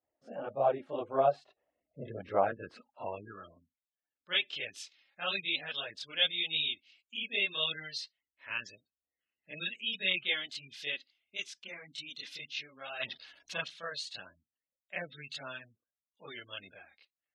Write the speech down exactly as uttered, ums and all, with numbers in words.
and a body full of rust into a drive that's all your own. Brake kits, L E D headlights, whatever you need, eBay Motors has it. And with eBay Guaranteed Fit, it's guaranteed to fit your ride the first time, every time, or your money back.